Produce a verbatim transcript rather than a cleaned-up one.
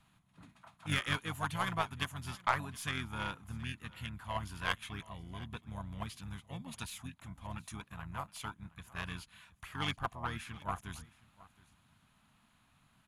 Yeah, if, if we're talking about the differences, I would say the, the meat at King Kong's is actually a little bit more moist, and there's almost a sweet component to it, and I'm not certain if that is purely preparation or if there's